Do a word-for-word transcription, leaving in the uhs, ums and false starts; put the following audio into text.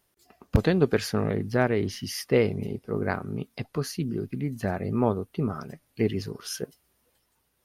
Potendo personalizzare i sistemi e i programmi, è possibile utilizzare in modo ottimale le risorse.